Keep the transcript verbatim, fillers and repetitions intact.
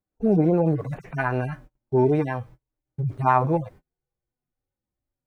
พรุ่งนี้วันหยุดราชการนะรู้หรือยังมีดาวด้วย